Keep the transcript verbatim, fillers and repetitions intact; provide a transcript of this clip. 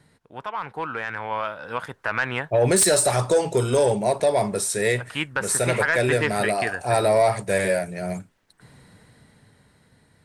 وطبعا كله يعني هو واخد تمانية. هو ميسي يستحقهم كلهم اه طبعا، بس ايه، اكيد، بس بس انا في حاجات بتكلم على بتفرق كده، اعلى فاهم. واحدة يعني اه.